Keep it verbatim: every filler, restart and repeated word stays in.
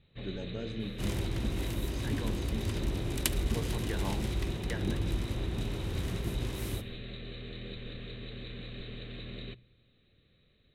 de la base multiple cinquante-six trois cent quarante Carnac.